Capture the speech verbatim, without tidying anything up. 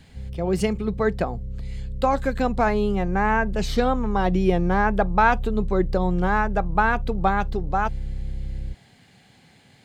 que é o exemplo do portão. Toca a campainha, nada. Chama Maria, nada. Bato no portão, nada. Bato, bato, bato.